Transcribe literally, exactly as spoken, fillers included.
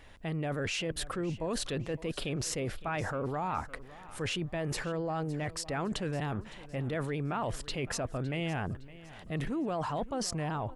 and never ship's crew boasted that they came safe by her rock, for she bends her long necks down to them, and every mouth takes up a man. And who will help us now?